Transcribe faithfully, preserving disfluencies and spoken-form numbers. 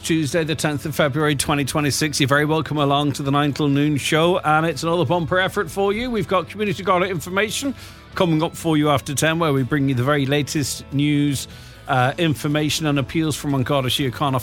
Tuesday, the tenth of February twenty twenty-six. You're very welcome along to the nine till noon show, and it's another bumper effort for you. We've got Community Garda information coming up for you after ten, where we bring you the very latest news, uh, information and appeals from An Garda Síochána